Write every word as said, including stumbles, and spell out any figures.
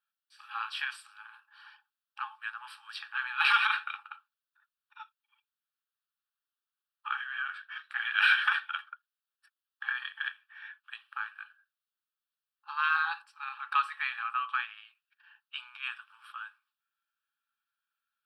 呃，确实，但我没有那么肤浅，还没来。哎呀，可以的，可以可以，明白的。好啦，呃，很高兴可以聊到关于音乐的部分。